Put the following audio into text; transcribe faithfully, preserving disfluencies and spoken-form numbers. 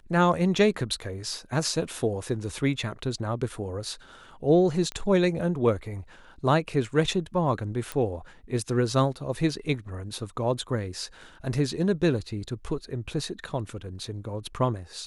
Now in Jacob's case, as set forth in the three chapters now before us, all his toiling and working, like his wretched bargain before, is the result of his ignorance of God's grace and his inability to put implicit confidence in God's promise.